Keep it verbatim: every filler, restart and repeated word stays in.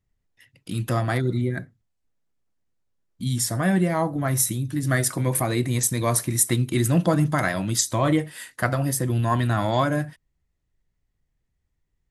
Então a maioria. Isso, a maioria é algo mais simples, mas como eu falei, tem esse negócio que eles têm, eles não podem parar. É uma história, cada um recebe um nome na hora.